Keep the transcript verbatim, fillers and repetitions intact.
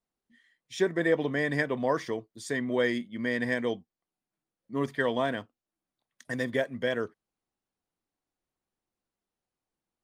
You should have been able to manhandle Marshall the same way you manhandled North Carolina, and they've gotten better.